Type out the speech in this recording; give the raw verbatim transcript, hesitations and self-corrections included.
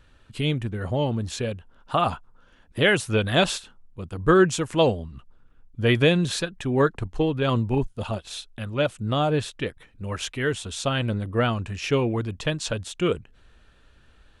came to their home and said, "Ha, there's the nest, but the birds are flown." They then set to work to pull down both the huts, and left not a stick nor scarce a sign on the ground to show where the tents had stood.